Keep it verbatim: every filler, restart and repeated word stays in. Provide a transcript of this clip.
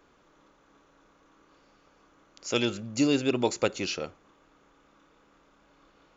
салют сделай sberbox потише